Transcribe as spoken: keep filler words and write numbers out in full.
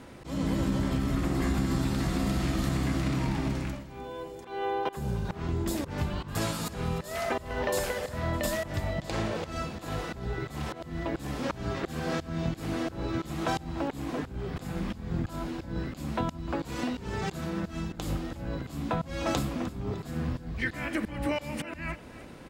You got to put one foot out